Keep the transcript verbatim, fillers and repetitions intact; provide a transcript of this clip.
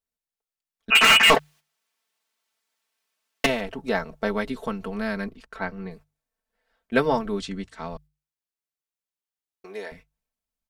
แก้ทุกอย่างไปไว้ที่คนตรงหน้านั้นอีกครั้งหนึ่งแล้วมองดูชีวิตเขาเหนื่อย